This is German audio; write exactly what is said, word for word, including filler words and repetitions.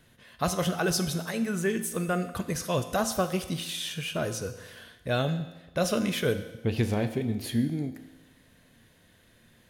Hast aber schon alles so ein bisschen eingesilzt und dann kommt nichts raus. Das war richtig scheiße. Ja, das war nicht schön. Welche Seife in den Zügen